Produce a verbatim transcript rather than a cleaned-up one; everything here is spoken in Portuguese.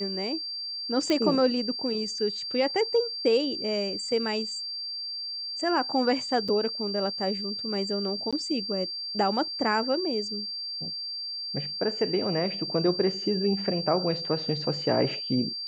né? Não sei como Sim. eu lido com isso. Tipo, eu até tentei é, ser mais, sei lá, conversadora quando ela tá junto, mas eu não consigo. É dar uma trava mesmo. Mas, para ser bem honesto, quando eu preciso enfrentar algumas situações sociais que